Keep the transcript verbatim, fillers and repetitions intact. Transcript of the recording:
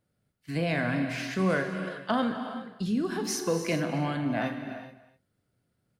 There, I'm sure. Um, you have spoken on uh,